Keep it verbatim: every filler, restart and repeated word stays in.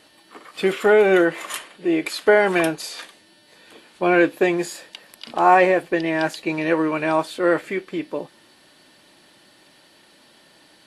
To further the experiments, one of the things I have been asking, and everyone else, or a few people,